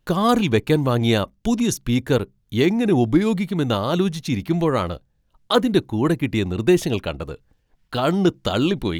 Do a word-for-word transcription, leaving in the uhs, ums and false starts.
കാറിൽ വെക്കാൻ വാങ്ങിയ പുതിയ സ്പീക്കർ എങ്ങനെ ഉപയോഗിക്കുമെന്ന് ആലോചിച്ച് ഇരിക്കുമ്പോഴാണ് അതിൻ്റെ കൂടെ കിട്ടിയ നിർദ്ദേശങ്ങൾ കണ്ടത്. കണ്ണു തള്ളിപ്പോയി!